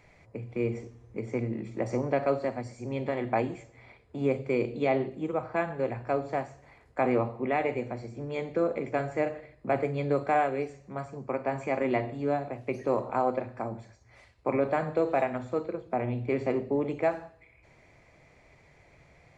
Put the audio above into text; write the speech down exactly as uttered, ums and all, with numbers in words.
este, es, es el, la segunda causa de fallecimiento en el país, y, este, y al ir bajando las causas cardiovasculares de fallecimiento, el cáncer va teniendo cada vez más importancia relativa respecto a otras causas. Por lo tanto, para nosotros, para el Ministerio de Salud Pública,